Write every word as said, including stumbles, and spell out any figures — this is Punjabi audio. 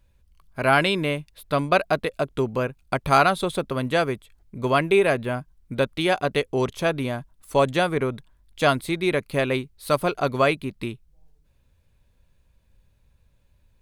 ਰਾਣੀ ਨੇ ਸਤੰਬਰ ਅਤੇ ਅਕਤੂਬਰ ਅਠਾਰਾਂ ਸੌ ਸਤਵੰਜਾ ਵਿੱਚ ਗੁਆਂਢੀ ਰਾਜਾਂ ਦਤੀਆ ਅਤੇ ਓਰਛਾ ਦੀਆਂ ਫੌਜਾਂ ਵਿਰੁੱਧ ਝਾਂਸੀ ਦੀ ਰੱਖਿਆ ਲਈ ਸਫ਼ਲ ਅਗਵਾਈ ਕੀਤੀ।